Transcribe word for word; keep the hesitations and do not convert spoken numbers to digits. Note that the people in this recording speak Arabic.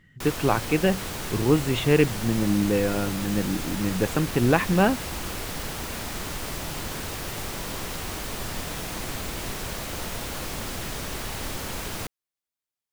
تطلع كده الرز شارب من ال من ال من دسامة اللحمة.